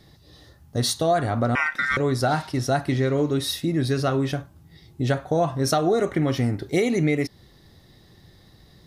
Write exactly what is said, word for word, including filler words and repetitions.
da história. Abraão gerou Isaac, Isaac gerou dois filhos, Esaú e Jacó. Esaú era o primogênito. Ele merecia